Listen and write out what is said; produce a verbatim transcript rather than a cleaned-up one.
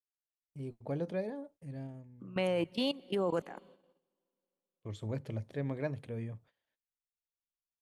¿Y cuál otra era? Era, mm, Medellín y Bogotá. por supuesto, las tres más grandes, creo yo.